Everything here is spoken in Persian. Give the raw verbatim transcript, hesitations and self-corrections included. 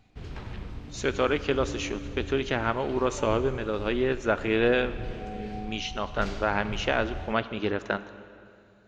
ستاره کلاس شد، به طوری که همه او را صاحب مدادهای ذخیره میشناختند و همیشه از او کمک میگرفتند.